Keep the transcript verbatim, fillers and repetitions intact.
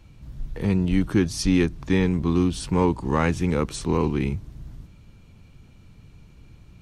and you could see a thin blue smoke rising up slowly.